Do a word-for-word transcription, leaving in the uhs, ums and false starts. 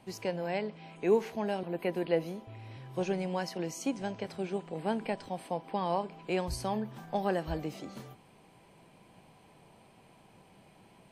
jusqu'à Noël et offrons-leur le cadeau de la vie. Rejoignez-moi sur le site vingt-quatre jours pour vingt-quatre enfants point org et ensemble, on relèvera le défi.